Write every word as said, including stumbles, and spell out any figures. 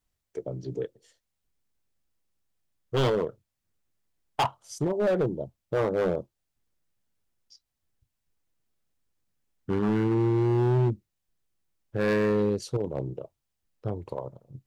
って感じで。うんうん。あ、スノボやるんだ。うんうん。うーん。へえ、そうなんだ。なんか、